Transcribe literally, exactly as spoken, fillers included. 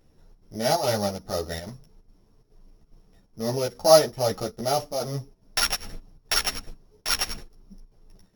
Now when I run the program, normally it's quiet until I click the mouse button.